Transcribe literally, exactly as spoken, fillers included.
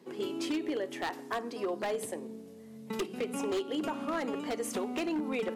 P tubular trap under your basin. It fits neatly behind the pedestal, getting rid of